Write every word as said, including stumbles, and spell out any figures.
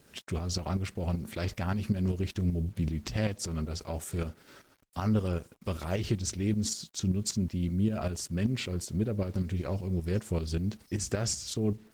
du hast es auch angesprochen, vielleicht gar nicht mehr nur Richtung Mobilität, sondern das auch für andere Bereiche des Lebens zu nutzen, die mir als Mensch, als Mitarbeiter natürlich auch irgendwo wertvoll sind. Ist das so